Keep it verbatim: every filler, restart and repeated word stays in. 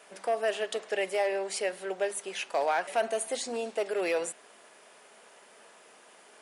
Wyjątkowe rzeczy, które dzieją się w lubelskich szkołach, fantastycznie integrują.